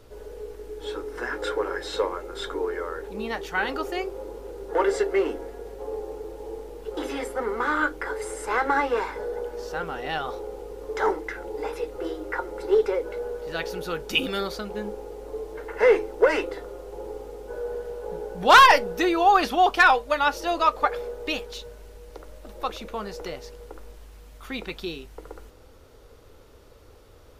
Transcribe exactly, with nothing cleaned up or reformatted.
So that's what I saw in the schoolyard. You mean that triangle thing? What does it mean? It is the mark of Samael. Samael? Don't let it be completed. He's like some sort of demon or something? Hey, wait! Why do you always walk out when I still got qu- Bitch! What the fuck's she put on this desk? Creeper key.